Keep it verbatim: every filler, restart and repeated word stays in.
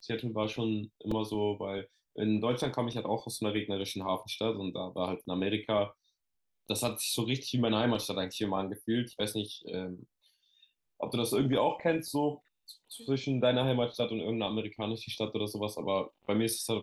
Seattle war schon immer so, weil in Deutschland kam ich halt auch aus einer regnerischen Hafenstadt und da war halt in Amerika, das hat sich so richtig wie meine Heimatstadt eigentlich immer angefühlt. Ich weiß nicht, ähm, ob du das irgendwie auch kennst, so zwischen deiner Heimatstadt und irgendeiner amerikanischen Stadt oder sowas, aber bei mir ist es halt